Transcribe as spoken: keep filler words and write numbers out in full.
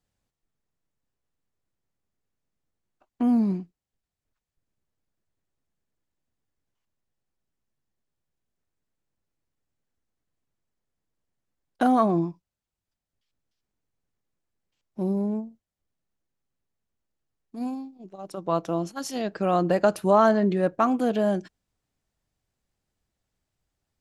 음, 어, 음, 음, 맞아, 맞아. 사실 그런 내가 좋아하는 류의 빵들은